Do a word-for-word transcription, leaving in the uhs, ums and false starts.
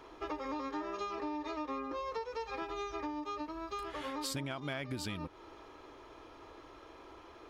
Sing Out Magazine.